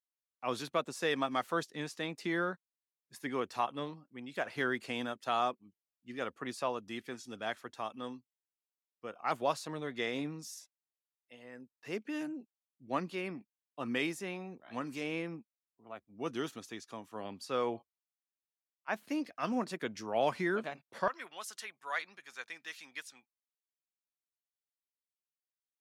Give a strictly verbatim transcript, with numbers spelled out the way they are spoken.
I was just about to say my, my first instinct here is to go with Tottenham. I mean, you got Harry Kane up top. You've got a pretty solid defense in the back for Tottenham. But I've watched some of their games, and they've been one game amazing, right. one game like, where'd those mistakes come from? So I think I'm going to take a draw here. Okay. Part of me wants to take Brighton because I think they can get some